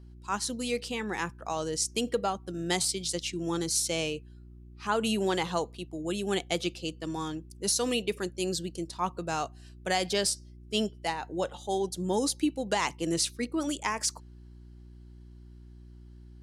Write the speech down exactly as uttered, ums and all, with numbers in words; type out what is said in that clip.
possibly your camera after all this. Think about the message that you want to say. How do you want to help people? What do you want to educate them on? There's so many different things we can talk about, but I just think that what holds most people back in this frequently asked